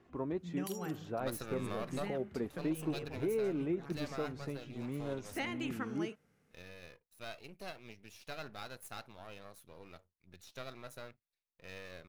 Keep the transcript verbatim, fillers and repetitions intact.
Prometido, no já estamos aqui com o prefeito reeleito de São Vicente de Minas, Sandy from Lake. فانت مش بتشتغل بعدد ساعات معينه. اقصد اقول لك بتشتغل مثلا